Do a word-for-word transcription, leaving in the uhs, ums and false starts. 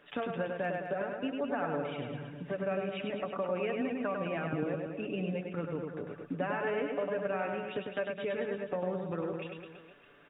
W czas wesela i udało się. Zebraliśmy około jednej tony jabłek i innych produktów. Dary odebrali przedstawiciele zespołu Zbrucz